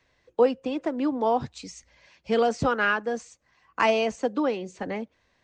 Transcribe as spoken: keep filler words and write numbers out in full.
oitenta mil mortes relacionadas a essa doença, né?